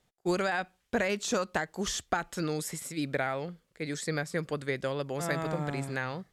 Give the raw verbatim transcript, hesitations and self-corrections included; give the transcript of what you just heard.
kurva, prečo takú špatnú si si vybral, keď už si ma s ňou podviedol, lebo on sa mi potom priznal.